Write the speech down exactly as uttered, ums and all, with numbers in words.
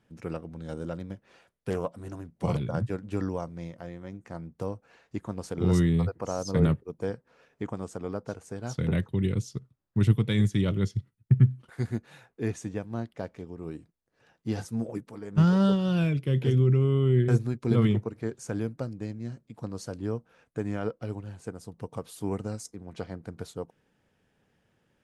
dentro de la comunidad del anime, pero a mí no me importa, Vale. yo, yo lo amé, a mí me encantó, y cuando salió la segunda Uy, temporada no lo suena, disfruté, y cuando salió la tercera, suena curioso. Mushoku Tensei, algo así. eh, se llama Kakegurui, y es muy polémico, por- Ah, el es, es Kakegurui. muy Lo polémico vi. porque salió en pandemia, y cuando salió tenía al- algunas escenas un poco absurdas, y mucha gente empezó